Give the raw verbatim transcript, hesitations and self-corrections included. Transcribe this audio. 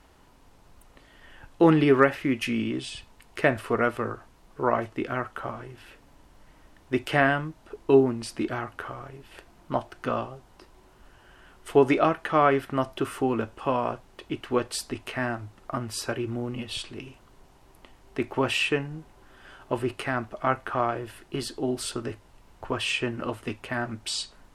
Only refugees can forever write the archive. The camp owns the archive, not God. For the archive not to fall apart, it wets the camp unceremoniously. The question of a camp archive is also the question of the camp's